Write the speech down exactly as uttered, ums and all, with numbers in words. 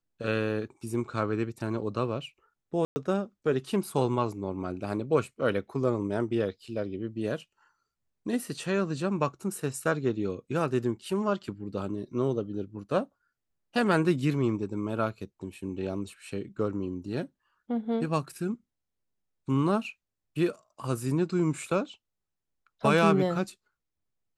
Ee, bizim kahvede bir tane oda var. Bu odada böyle kimse olmaz normalde. Hani boş böyle kullanılmayan bir yer, kiler gibi bir yer. Neyse çay alacağım baktım sesler geliyor. Ya dedim kim var ki burada hani ne olabilir burada? Hemen de girmeyeyim dedim merak ettim şimdi yanlış bir şey görmeyeyim diye. Hı hı. Bir baktım bunlar bir hazine duymuşlar. Bayağı Hazine. birkaç